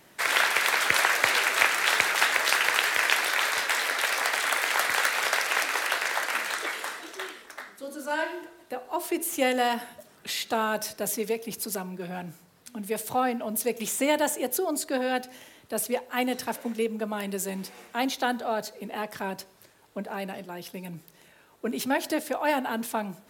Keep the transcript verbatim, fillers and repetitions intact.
Sozusagen der offizielle Start, dass wir wirklich zusammengehören. Und wir freuen uns wirklich sehr, dass ihr zu uns gehört, dass wir eine Treffpunkt Leben Gemeinde sind. Ein Standort in Erkrath und einer in Leichlingen. Und ich möchte für euren Anfang